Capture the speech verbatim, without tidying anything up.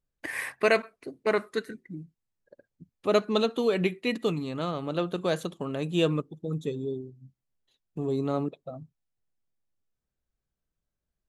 पर अब पर अब तो चल ठीक। पर अब मतलब तू एडिक्टेड तो नहीं है ना, मतलब तेरे को ऐसा थोड़ा है कि अब मेरे को फोन चाहिए। वही ना मतलब।